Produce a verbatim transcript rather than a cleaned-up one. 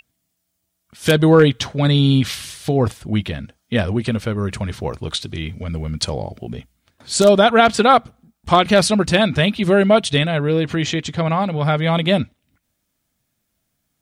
February twenty-fourth weekend. Yeah, the weekend of February twenty-fourth looks to be when the Women Tell All will be. So that wraps it up. Podcast number ten. Thank you very much, Dana. I really appreciate you coming on, and we'll have you on again.